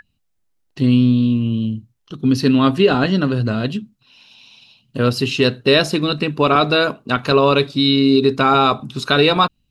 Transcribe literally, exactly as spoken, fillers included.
Tem. Eu comecei numa viagem, na verdade. Eu assisti até a segunda temporada, aquela hora que ele tá. Que os caras iam matar.